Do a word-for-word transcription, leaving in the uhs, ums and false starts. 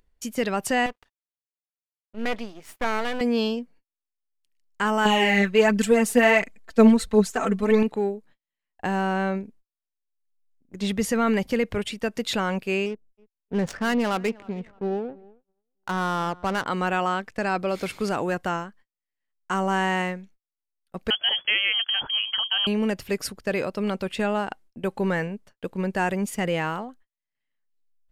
dvacet dvacet médií stále není, ale vyjadřuje se k tomu spousta odborníků. Když by se vám nechtěli pročítat ty články, nescháněla bych knížku a pana Amarala, která byla trošku zaujatá, ale opět Netflixu, který o tom natočil dokument, dokumentární seriál.